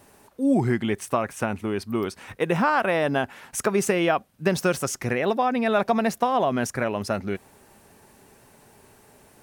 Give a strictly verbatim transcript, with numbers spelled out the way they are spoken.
ohyggligt starkt Saint Louis Blues. Är det här en, ska vi säga, den största skrällvarningen, eller kan man ens tala om en skräll om Saint Louis?